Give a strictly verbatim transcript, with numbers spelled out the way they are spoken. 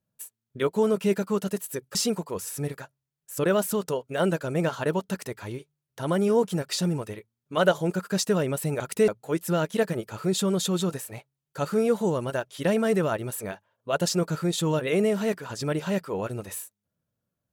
旅行の計画を立てつつ申告を進めるか。それはそうと、なんだか目が腫れぼったくてかゆい。たまに大きなくしゃみも出る。まだ本格化してはいませんが、確定。こいつは明らかに花粉症の症状ですね。花粉予報はまだ嫌い前ではありますが、私の花粉症は例年早く始まり早く終わるのです。